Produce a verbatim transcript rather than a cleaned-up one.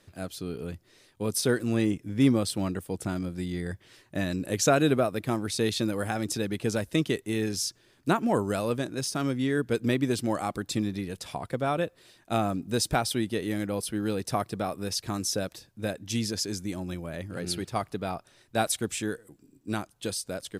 Absolutely. Well, it's certainly the most wonderful time of the year, and excited about the conversation that we're having today because I think it is not more relevant this time of year, but maybe there's more opportunity to talk about it. Um, this past week at Young Adults, we really talked about this concept that Jesus is the only way, right? Mm-hmm. So we talked about that scripture, not just that scripture,